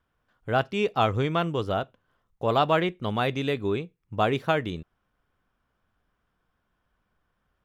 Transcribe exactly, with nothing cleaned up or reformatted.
ৰাতি আঢ়ৈমান বজাত কলাবাৰীত নমাই দিলেগৈ বাৰিষাৰ দিন